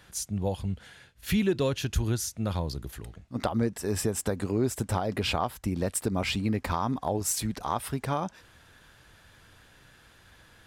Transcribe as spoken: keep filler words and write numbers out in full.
letzten Wochen viele deutsche Touristen nach Hause geflogen. Und damit ist jetzt der größte Teil geschafft. Die letzte Maschine kam aus Südafrika.